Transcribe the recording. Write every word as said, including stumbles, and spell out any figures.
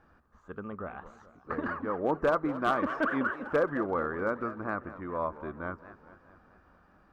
Sit in the grass. There you go. Won't that be nice? In February. That doesn't happen too often. That's